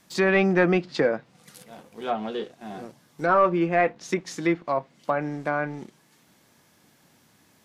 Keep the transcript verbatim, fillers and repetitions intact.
Sharing the mixture. Ulang balik. Ha. Now we had six leaf of pandan